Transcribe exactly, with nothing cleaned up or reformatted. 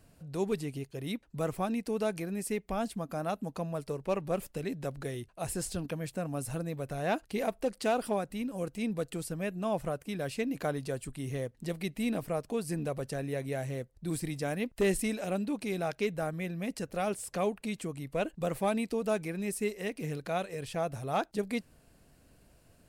दो बजे के करीब बर्फानी तोदा गिरने से पाँच मकानात मुकम्मल तौर पर बर्फ तले दब गए। असिस्टेंट कमिश्नर मजहर ने बताया कि अब तक चार खवातीन और तीन बच्चों समेत नौ अफराद की लाशें निकाली जा चुकी है, जबकि तीन अफराद को जिंदा बचा लिया गया है। दूसरी जानिब तहसील अरंदू के इलाके दामेल में चतराल स्काउट की चौकी पर बर्फानी तोदा गिरने से एक एहलकार इरशाद हलाक, जबकि